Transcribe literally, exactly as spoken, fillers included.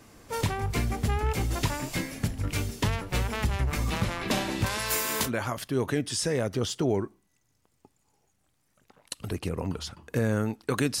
Det haft, jag kan ju inte säga att jag står... Det kan jag Ramlösa. Jag kan inte